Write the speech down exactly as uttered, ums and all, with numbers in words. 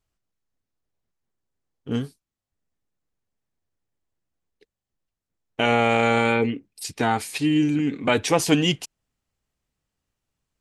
Hum. Euh, c'était un film. Bah, tu vois, Sonic.